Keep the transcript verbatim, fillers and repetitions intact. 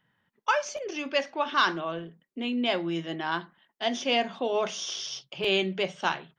Oes unrhyw beth gwahanol neu newydd yna yn lle'r holl hen bethau?